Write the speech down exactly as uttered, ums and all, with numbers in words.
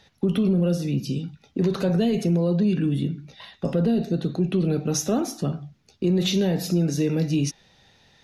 культурном развитии. И вот когда эти молодые люди попадают в это культурное пространство и начинают с ним взаимодействовать,